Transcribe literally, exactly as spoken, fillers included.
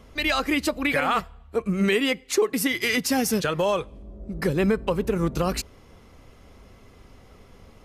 मेरी आखिरी इच्छा पूरी करेंगे। मेरी एक छोटी सी इच्छा है सर। चल बोल। गले में पवित्र रुद्राक्ष